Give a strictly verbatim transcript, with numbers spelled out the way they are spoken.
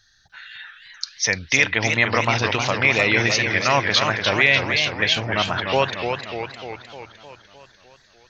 sentir que es un miembro más de tu familia. Ellos dicen que no, que eso no está bien, eso es una mascota.